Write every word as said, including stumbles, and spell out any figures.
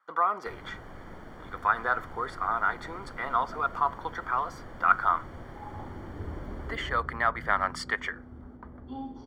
the Bronze Age. You can find that, of course, on iTunes and also at pop culture palace dot com. This show can now be found on Stitcher.